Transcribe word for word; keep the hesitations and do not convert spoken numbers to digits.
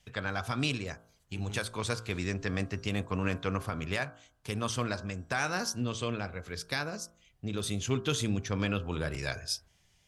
a la familia y muchas cosas que evidentemente tienen con un entorno familiar, que no son las mentadas, no son las refrescadas, ni los insultos y mucho menos vulgaridades.